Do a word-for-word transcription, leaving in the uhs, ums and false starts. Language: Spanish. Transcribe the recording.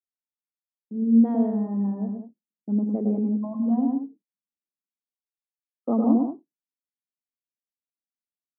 Nada, nada, nada. No me salía ninguna. ¿Cómo?